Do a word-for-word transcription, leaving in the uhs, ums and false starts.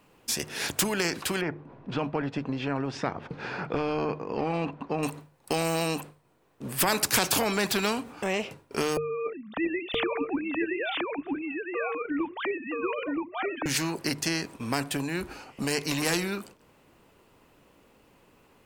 Tous les, tous les hommes politiques nigériens le savent. Euh, on, on, on vingt-quatre ans maintenant. Oui. Euh, toujours été maintenu, mais il y a eu